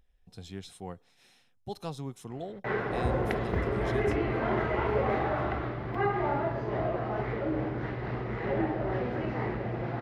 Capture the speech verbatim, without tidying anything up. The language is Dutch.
Ten eerste voor podcast doe ik voor de lol. En vandaag dat ik hier zit.